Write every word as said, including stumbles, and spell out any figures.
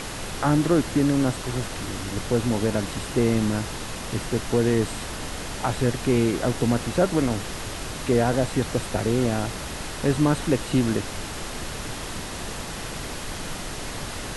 Android tiene unas cosas que le puedes mover al sistema, este, puedes hacer que automatizar, bueno, que haga ciertas tareas, es más flexible.